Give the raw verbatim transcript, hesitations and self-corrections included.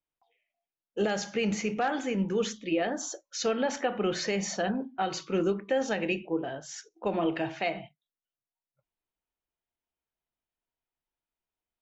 Les principals indústries són les que processen els productes agrícoles, com el cafè.